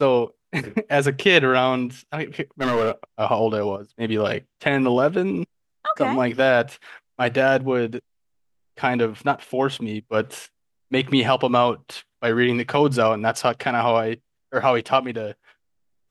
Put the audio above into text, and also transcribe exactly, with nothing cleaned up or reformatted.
So as a kid around, I can't remember what uh, how old I was, maybe like ten, eleven, something Okay. like that. My dad would kind of not force me, but make me help him out by reading the codes out, and that's how kind of how I or how he taught me to